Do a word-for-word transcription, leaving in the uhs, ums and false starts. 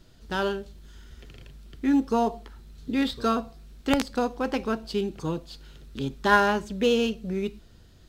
Tal. Un cop, deux cop, tres cop, quatre cop, cinq cop. Les tasses béguttes.